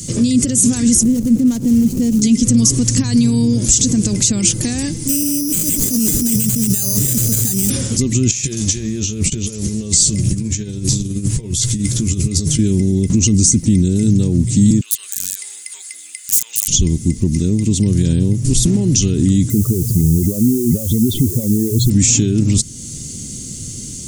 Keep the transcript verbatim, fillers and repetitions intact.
Nie interesowałam się sobie tym tematem, myślę, dzięki temu spotkaniu przeczytam tą książkę i myślę, że to najwięcej mi dało, to spotkanie. Dobrze się dzieje, że przyjeżdżają do nas ludzie z Polski, którzy reprezentują różne dyscypliny nauki, rozmawiają wokół problemów, rozmawiają po prostu mądrze i konkretnie. No, dla mnie ważne wysłuchanie osobiście